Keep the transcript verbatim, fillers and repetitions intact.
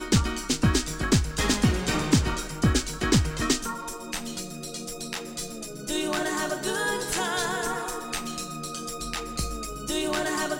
Do you wanna have a good time? Do you wanna have a